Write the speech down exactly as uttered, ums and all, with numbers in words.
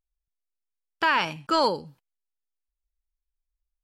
代购